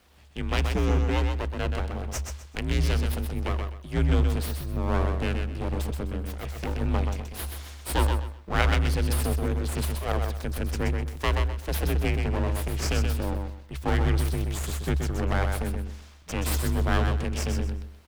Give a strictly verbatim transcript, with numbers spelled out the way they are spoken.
You might feel a bit, but not that much. I need something that you notice more than the others of the men, I feel in my case. So, writing is understood where this is out to concentrate, facilitate the relaxation, so before you go to sleep, it's good to relax and just remove out the tension